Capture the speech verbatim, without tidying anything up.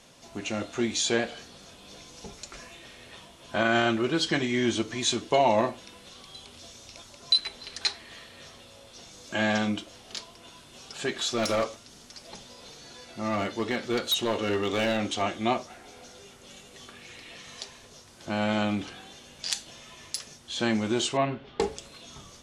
which I preset, and we're just going to use a piece of bar and fix that up. Alright, we'll get that slot over there and tighten up, and same with this one.